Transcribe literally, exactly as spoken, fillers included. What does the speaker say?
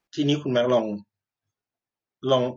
ทีนี้คุณแม็กลองลอง